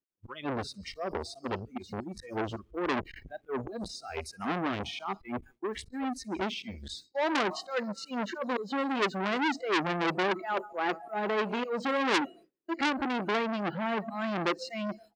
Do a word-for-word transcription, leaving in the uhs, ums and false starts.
ran into some trouble. Some of the biggest retailers reporting that their websites and online shopping were experiencing issues. Walmart started seeing trouble as early as Wednesday when they broke out Black Friday deals early. The company blaming high volume but saying